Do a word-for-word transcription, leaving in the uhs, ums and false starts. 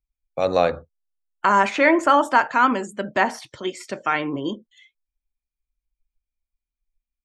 Online. Uh, sharing solace dot com is the best place to find me.